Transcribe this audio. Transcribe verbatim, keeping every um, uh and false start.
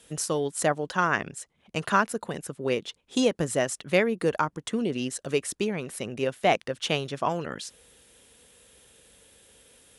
been sold several times, in consequence of which he had possessed very good opportunities of experiencing the effect of change of owners.